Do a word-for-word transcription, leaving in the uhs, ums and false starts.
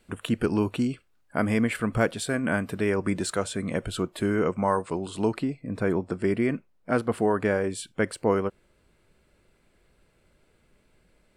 of Keep It Low-Key. I'm Hamish from Patchison, and today I'll be discussing episode two of Marvel's Loki, entitled The Variant. As before guys, big spoiler.